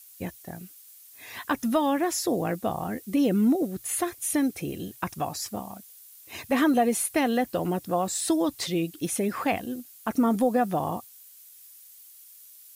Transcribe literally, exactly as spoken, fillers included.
Att vara sårbar, det är motsatsen till att vara svag. Det handlar istället om att vara så trygg i sig själv att man vågar vara